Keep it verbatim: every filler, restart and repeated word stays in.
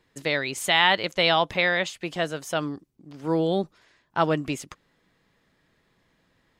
very sad if they all perish because of some rule. I wouldn't be surprised.